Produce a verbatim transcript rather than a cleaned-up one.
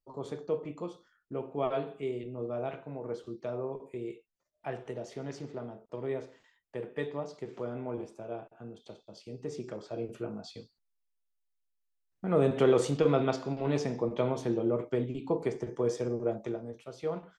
focos ectópicos, lo cual eh, nos va a dar como resultado eh, alteraciones inflamatorias perpetuas que puedan molestar a, a nuestras pacientes y causar inflamación. Bueno, dentro de los síntomas más comunes encontramos el dolor pélvico, que este puede ser durante la menstruación